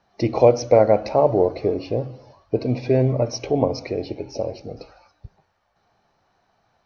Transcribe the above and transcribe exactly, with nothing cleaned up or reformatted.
Die Kreuzberger Taborkirche wird im Film als Thomaskirche bezeichnet.